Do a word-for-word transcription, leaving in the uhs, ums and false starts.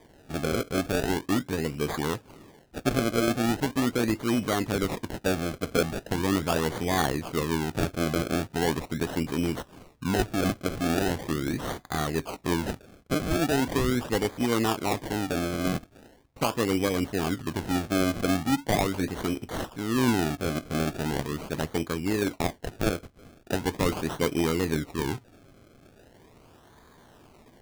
April of this year. In fifteen thirty-three, John Titus proposes the coronavirus lies, so we will talk about the latest editions in his Muslim Law series, uh, which is a series that if you are not watching, then properly well informed, because he's doing some deep dives into some extremely important financial matters that I think are really off the tip of the crisis that we are living through.